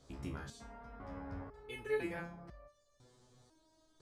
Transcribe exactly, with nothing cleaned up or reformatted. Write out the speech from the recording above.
víctimas. En realidad,